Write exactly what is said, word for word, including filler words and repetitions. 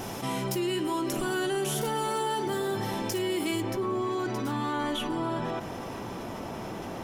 Tu montres le chemin, tu es toute ma joie.